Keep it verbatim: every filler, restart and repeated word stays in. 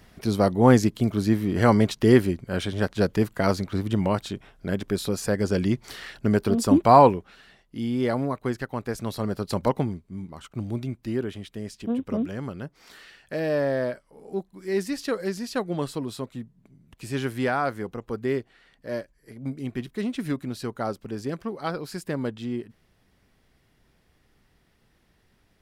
entre os vagões e que inclusive realmente teve, a gente já, já teve casos inclusive de morte, né, de pessoas cegas ali no metrô uhum. de São Paulo. E é uma coisa que acontece não só no metrô de São Paulo, como acho que no mundo inteiro a gente tem esse tipo uhum. de problema, né? É, o, existe, existe alguma solução que, que seja viável para poder é, impedir? Porque a gente viu que no seu caso, por exemplo, a, o sistema de